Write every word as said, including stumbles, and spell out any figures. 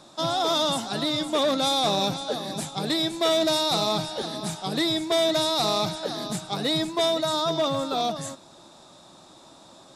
علي مولاه علي مولاه علي مولاه علي مولاه مولاه